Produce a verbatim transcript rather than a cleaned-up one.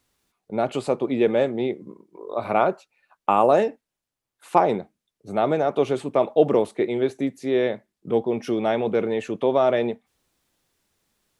na čo sa tu ideme my hrať, ale fajn. Znamená to, že sú tam obrovské investície, dokončujú najmodernejšiu továreň,